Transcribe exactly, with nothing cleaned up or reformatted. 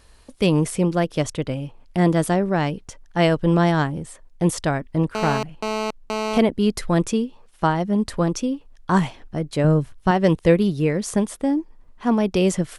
Things seemed like yesterday, and as I write, I open my eyes and start and cry. Can it be twenty, five and twenty? Aye, by Jove, five and thirty years since then? How my days have